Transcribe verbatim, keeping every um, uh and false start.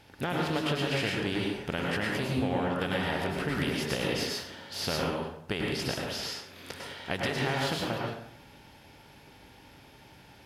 Not as much as I should be, but I'm drinking more than I have in previous days. So, baby steps. I did have some...